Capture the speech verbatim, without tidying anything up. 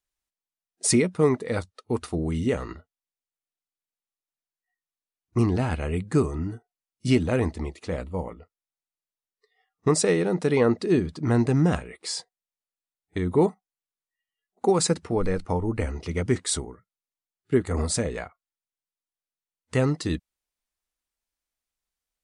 Se punkt ett och två igen. Min lärare Gun gillar inte mitt klädval. Hon säger inte rent ut, men det märks. Hugo, gå och sätt på dig ett par ordentliga byxor, brukar hon säga. Den typ